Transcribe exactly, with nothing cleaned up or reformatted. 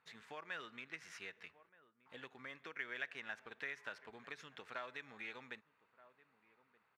Informe dos mil diecisiete. El documento revela que en las protestas por un presunto fraude murieron veinte